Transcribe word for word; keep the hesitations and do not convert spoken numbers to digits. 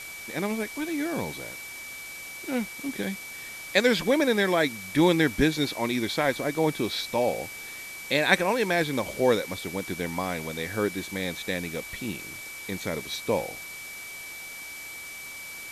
And I was like, where are the urinals at? Oh, okay. And there's women in there, like, doing their business on either side. So I go into a stall, and I can only imagine the horror that must have went through their mind when they heard this man standing up peeing inside of a stall.